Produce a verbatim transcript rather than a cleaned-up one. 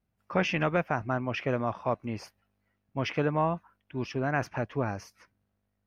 کاش اینا بفهمن مشکل ما خواب نیست. مشکل ما دور شدن از پتو هست.